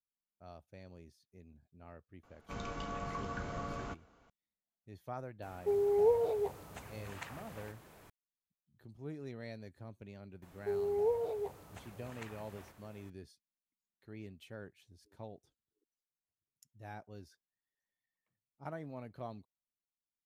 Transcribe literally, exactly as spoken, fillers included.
uh, families in Nara Prefecture. His father died, and his mother completely ran the company under the ground. She donated all this money to this Korean church, this cult. That was, I don't even want to call them